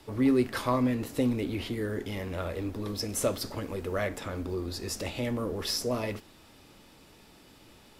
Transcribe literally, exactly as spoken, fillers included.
A really common thing that you hear in, uh, in blues and subsequently the ragtime blues is to hammer or slide.